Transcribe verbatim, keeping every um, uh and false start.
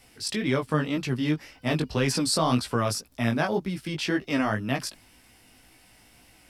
studio for an interview and to play some songs for us, and that will be featured in our next